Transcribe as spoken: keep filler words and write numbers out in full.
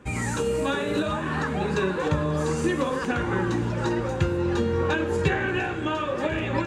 My love is a zero tacker.